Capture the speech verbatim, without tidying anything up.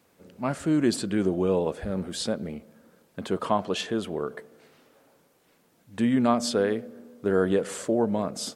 My food is to do the will of him who sent me and to accomplish his work. Do you not say, there are yet four months,